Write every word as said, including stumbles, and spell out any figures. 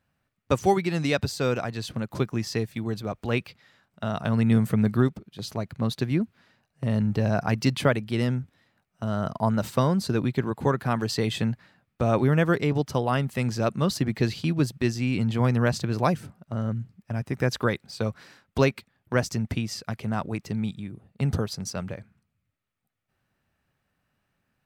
Before we get into the episode, I just want to quickly say a few words about Blake. Uh, I only knew him from the group, just like most of you. And uh, I did try to get him uh, on the phone so that we could record a conversation, but we were never able to line things up, mostly because he was busy enjoying the rest of his life. Um, and I think that's great. So, Blake, rest in peace. I cannot wait to meet you in person someday.